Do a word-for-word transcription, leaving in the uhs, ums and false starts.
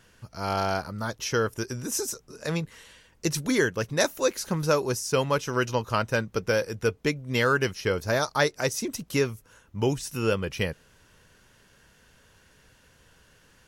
Uh, I'm not sure if the, this is, I mean, it's weird. Like, Netflix comes out with so much original content, but the the big narrative shows, I I, I seem to give most of them a chance.